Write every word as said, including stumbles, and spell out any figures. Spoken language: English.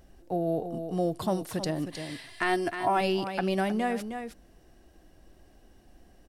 or, or more confident. More confident. And, and I, I mean, I, I know... Mean, I know